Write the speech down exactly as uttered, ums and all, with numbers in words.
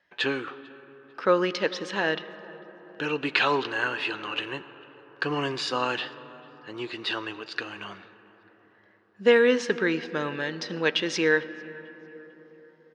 Two. Crowley tips his head. Bed'll be cold now if you're not in it. Come on inside, and you can tell me what's going on. There is a brief moment in which Azir